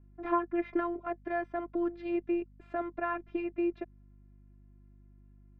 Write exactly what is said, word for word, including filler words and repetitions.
तथा कृष्णौ अत्र सम्पूज्येति सम्प्रार्थ्येति च